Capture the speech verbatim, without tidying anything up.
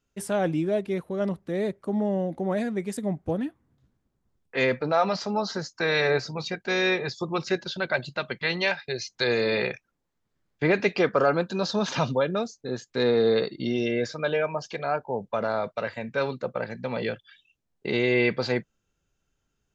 esa liga que juegan ustedes, ¿cómo, cómo es? ¿De qué se compone? Eh, pues nada más somos, este, somos siete, es fútbol siete, es una canchita pequeña, este, fíjate que pues, realmente no somos tan buenos, este, y es una liga más que nada como para, para gente adulta, para gente mayor. Eh, pues ahí